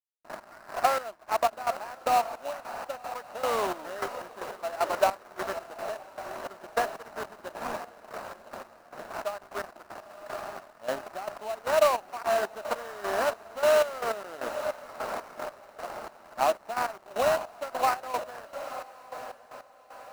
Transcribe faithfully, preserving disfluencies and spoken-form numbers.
Turner, Abadab, handoff, Winston for two. Great decision by Abadab. Give it to the best. Give it to the best finish in the two. Start Winston. And John Guayero fires the three. Yes, sir. Outside, Winston wide open.